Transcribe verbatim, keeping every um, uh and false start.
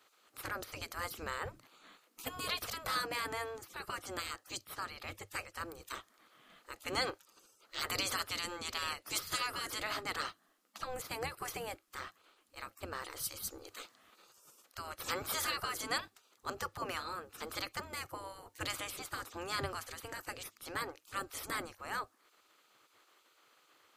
처럼 쓰기도 하지만 승리를 치른 다음에 하는 설거지나 뒷처리를 뜻하기도 합니다. 그는 아들이 저지른 일에 뒷설거지를 하느라 평생을 고생했다, 이렇게 말할 수 있습니다. 또 잔치 설거지는 언뜻 보면 잔치를 끝내고 그릇을 씻어 정리하는 것으로 생각하기 쉽지만 그런 뜻은 아니고요.